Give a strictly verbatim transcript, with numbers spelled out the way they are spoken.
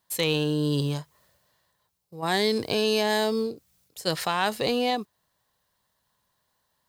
say one a.m. to five a.m.